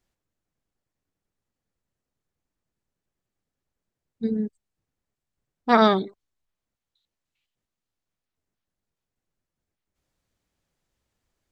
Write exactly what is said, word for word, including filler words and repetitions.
Hmm. Heeh.